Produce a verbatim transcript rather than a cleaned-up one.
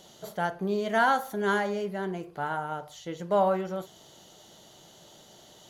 Ostatni raz na jej wianek patrzysz, bo już